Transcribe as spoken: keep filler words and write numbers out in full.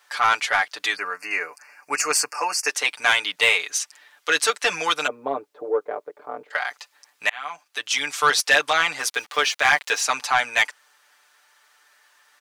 contract to do the review, which was supposed to take ninety days, but it took them more than a month to work out the contract. Now, the June first deadline has been pushed back to sometime next